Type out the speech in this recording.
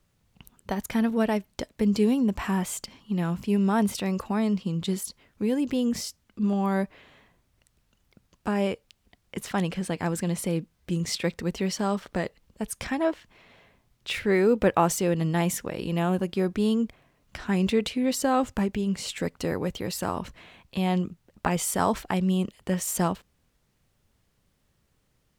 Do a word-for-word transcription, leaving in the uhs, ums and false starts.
that's kind of what I've d- been doing the past, you know, few months during quarantine, just really being more by, it's funny because like I was going to say being strict with yourself, but that's kind of true, but also in a nice way, you know, like you're being kinder to yourself by being stricter with yourself. And by self, I mean the self